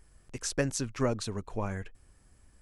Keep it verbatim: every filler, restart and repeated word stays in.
Expensive drugs are required.